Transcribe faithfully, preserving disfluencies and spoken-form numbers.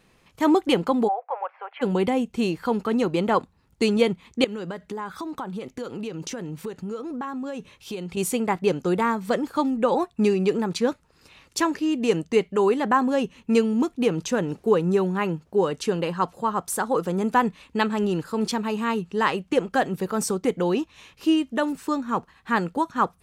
Theo mức điểm công bố của một số trường mới đây thì không có nhiều biến động. Tuy nhiên, điểm nổi bật là không còn hiện tượng điểm chuẩn vượt ngưỡng ba mươi khiến thí sinh đạt điểm tối đa vẫn không đỗ như những năm trước. Trong khi điểm tuyệt đối là ba mươi, nhưng mức điểm chuẩn của nhiều ngành của Trường Đại học Khoa học Xã hội và Nhân văn năm hai không hai hai lại tiệm cận với con số tuyệt đối, khi Đông Phương học, Hàn Quốc học